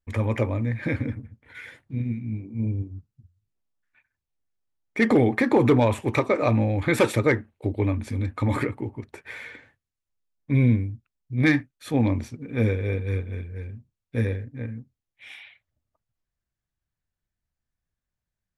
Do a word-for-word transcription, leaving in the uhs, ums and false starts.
たまたまね。うんうんうん。結構、結構でもあそこ高い、あの、偏差値高い高校なんですよね。鎌倉高校って。うん。ね。そうなんです。ええええええええええええ